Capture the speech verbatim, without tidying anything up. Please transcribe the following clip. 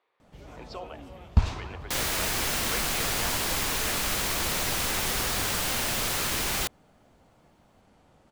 And Soulman, written and presented by